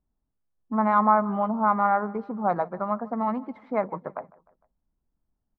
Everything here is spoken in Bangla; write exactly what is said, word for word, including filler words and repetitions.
মানে আমার মনে হয় আমার আরো বেশি ভয় লাগবে। তোমার কাছে আমি অনেক কিছু শেয়ার করতে পারি।